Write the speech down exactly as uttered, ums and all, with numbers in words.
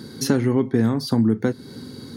Le message européen semble passer.